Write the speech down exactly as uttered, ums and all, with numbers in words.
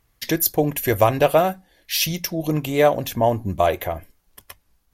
Stützpunkt für Wanderer, Skitourengeher und Mountainbiker.